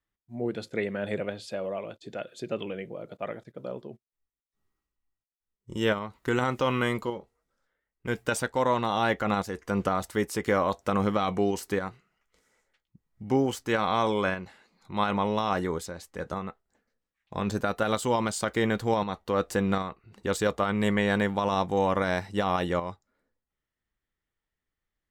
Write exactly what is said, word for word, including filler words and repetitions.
muita striimejä hirveästi seurailu, että sitä, sitä tuli niinku aika tarkasti katseltua. Joo, kyllähän ton niinku, nyt tässä korona-aikana sitten taas Twitchikin on ottanut hyvää boostia, boostia alleen maailmanlaajuisesti, että on, on sitä täällä Suomessakin nyt huomattu, että sinne on, jos jotain nimiä, niin Valavuoreen, Jaajoo.